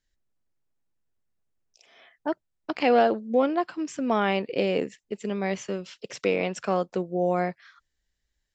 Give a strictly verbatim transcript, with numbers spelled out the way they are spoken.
O- Okay, well, one that comes to mind is it's an immersive experience called The War